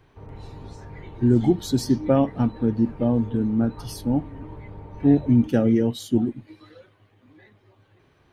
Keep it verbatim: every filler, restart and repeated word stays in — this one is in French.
Le groupe se sépare après le départ de Mattisson pour une carrière solo.